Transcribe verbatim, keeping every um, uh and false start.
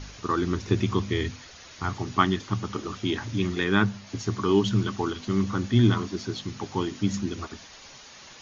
problema estético que acompaña esta patología. Y en la edad que se produce en la población infantil a veces es un poco difícil de manejar.